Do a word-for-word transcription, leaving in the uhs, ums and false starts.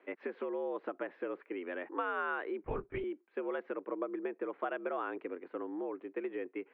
E se solo sapessero scrivere. Ma i polpi, se volessero, probabilmente lo farebbero anche perché sono molto intelligenti